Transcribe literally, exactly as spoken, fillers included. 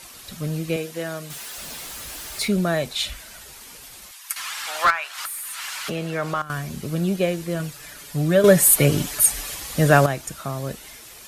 when you gave them too much rights in your mind, when you gave them real estate, as I like to call it,